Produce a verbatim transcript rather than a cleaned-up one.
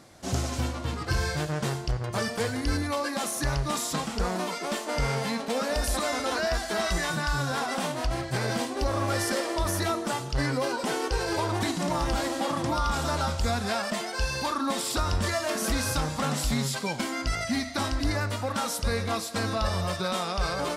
Al peligro ya se acostumbró y por eso él no le teme a nada. En un corro se pasea tranquilo por Tijuana y por Guadalajara, por Los Ángeles y San Francisco y también por Las Vegas, Nevada.